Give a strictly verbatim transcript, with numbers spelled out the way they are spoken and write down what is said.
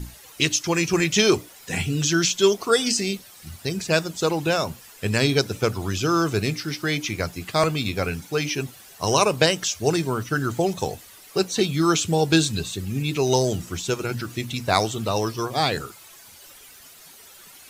It's twenty twenty-two. Things are still crazy. Things haven't settled down. And now you got the Federal Reserve and interest rates. You got the economy. You got inflation. A lot of banks won't even return your phone call. Let's say you're a small business and you need a loan for seven hundred fifty thousand dollars or higher.